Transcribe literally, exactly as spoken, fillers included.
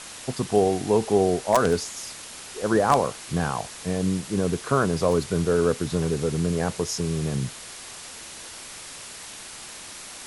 multiple local artists every hour now. And, you know, the Current has always been very representative of the Minneapolis scene, and